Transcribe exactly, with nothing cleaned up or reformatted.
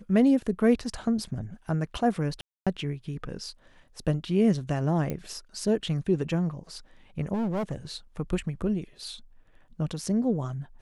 Many of the greatest huntsmen and the cleverest menagerie keepers spent years of their lives searching through the jungles, in all weathers, for Pushmi-Pullus. Not a single one